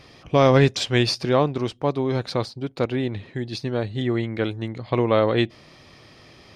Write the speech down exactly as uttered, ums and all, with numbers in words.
Laevaehitusmeistri Andrus Padu üheksa-aastane tütar Riin hüüdis nime Hiiu Ingel ning halulaeva ehit-